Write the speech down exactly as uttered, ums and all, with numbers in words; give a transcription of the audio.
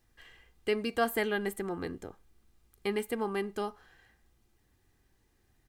Te invito a hacerlo en este momento. En este momento,